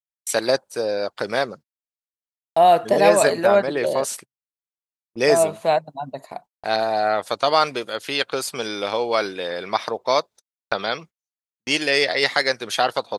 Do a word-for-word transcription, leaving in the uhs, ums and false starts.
سلّات قمامة. آه، التنوّع لازم اللي هو تعملي ال فصل، آه، لازم. فعلًا عندك حق. آآ، فطبعًا بيبقى في قسم اللي هو ال المحروقات تمام، دي اللي هي أي حاجة أنتِ مش عارفة تحط